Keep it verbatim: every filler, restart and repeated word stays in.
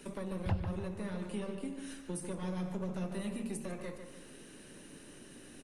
तो पहले रंग भर लेते हैं हल्की हल्की, उसके बाद आपको बताते हैं कि किस तरह के